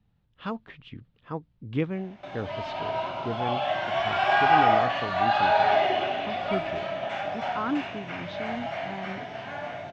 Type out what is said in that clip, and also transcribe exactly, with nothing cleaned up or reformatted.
How could you, how, given their history, given the past, given the not so recent past, how could you? It's honest invention, and